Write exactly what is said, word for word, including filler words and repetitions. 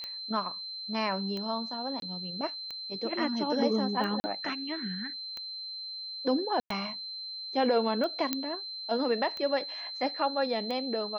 Ngọt ngào nhiều hơn so với lại ngoài miền Bắc. Thì tôi Nghĩa là ăn thì cho tôi thấy so đường sánh vào là nước vậy. canh á hả? Đúng rồi bà, cho đường vào nước canh đó. Ở ngoài miền Bắc chưa bao sẽ không bao giờ nêm đường vào